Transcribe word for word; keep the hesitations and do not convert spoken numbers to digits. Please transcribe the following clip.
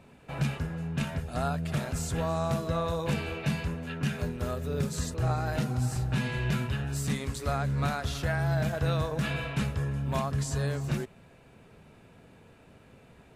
I can't swallow another slice. Seems like my shadow marks every